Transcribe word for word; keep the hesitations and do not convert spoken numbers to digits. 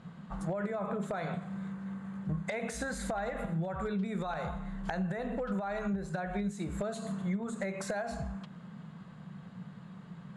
what do you have to find? X is five, what will be y? And then put y in this, that we'll see. First use x as